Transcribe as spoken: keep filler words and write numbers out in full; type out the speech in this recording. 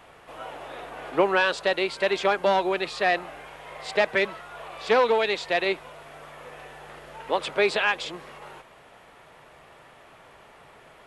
Run round steady, steady showing ball going to Sen. Step in, still going is steady. Wants a piece of action.